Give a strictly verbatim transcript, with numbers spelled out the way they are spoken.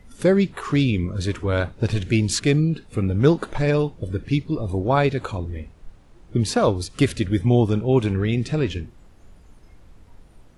very cream, as it were, that had been skimmed from the milk pail of the people of a wider colony, themselves gifted with more than ordinary intelligence.